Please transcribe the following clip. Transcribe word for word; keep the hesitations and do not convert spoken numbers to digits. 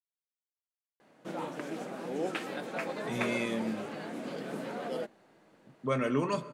Y, bueno, el uno